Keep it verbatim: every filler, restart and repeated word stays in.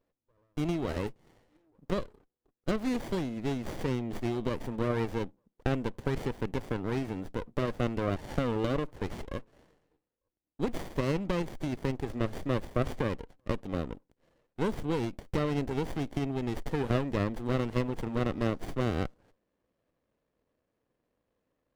anyway. But obviously these teams, the All Blacks and Warriors, are under pressure for different reasons, but both under a whole lot of pressure. Which fan base do you think is most, most frustrated at the moment? This week, going into this weekend when there's two home games, one in Hamilton, one at Mount Smart,